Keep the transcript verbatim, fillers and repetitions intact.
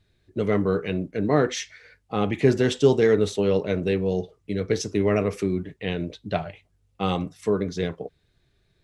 November and, and March, uh, because they're still there in the soil and they will, you know, basically run out of food and die, um, for an example.